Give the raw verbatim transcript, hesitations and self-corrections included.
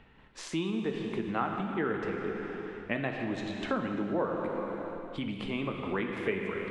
Seeing that he could not be irritated, and that he was determined to work, he became a great favorite.